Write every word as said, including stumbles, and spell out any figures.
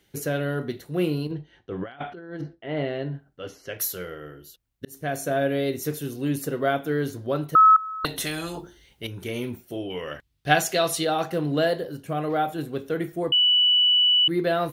center between the Raptors and the Sixers. This past Saturday, the Sixers lose to the Raptors one ten to two in Game four. Pascal Siakam led the Toronto Raptors with thirty-four rebounds,